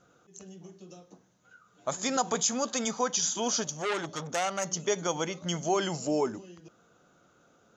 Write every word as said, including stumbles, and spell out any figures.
Афина, почему ты не хочешь слушать Волю, когда она тебе говорит не волю волю?